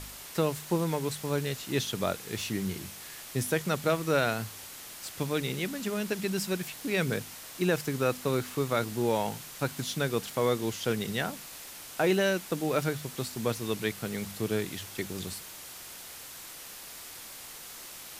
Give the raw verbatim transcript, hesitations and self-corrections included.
to wpływy mogą spowalniać jeszcze silniej. Więc tak naprawdę spowolnienie będzie momentem, kiedy zweryfikujemy, ile w tych dodatkowych wpływach było faktycznego, trwałego uszczelnienia, a ile to był efekt po prostu bardzo dobrej koniunktury i szybkiego wzrostu.